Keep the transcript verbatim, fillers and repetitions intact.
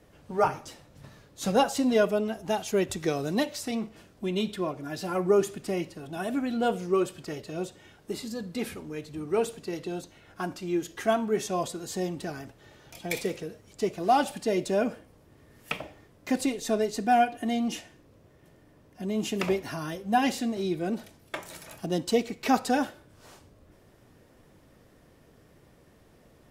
Right, so that's in the oven, that's ready to go. The next thing we need to organise are roast potatoes. Now everybody loves roast potatoes. This is a different way to do roast potatoes and to use cranberry sauce at the same time. So I'm going to take a, take a large potato, cut it so that it's about an inch, an inch and a bit high, nice and even, and then take a cutter